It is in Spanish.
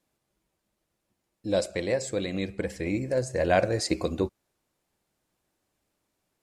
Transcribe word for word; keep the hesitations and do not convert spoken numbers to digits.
Las peleas suelen ir precedidas de alardes y conductas.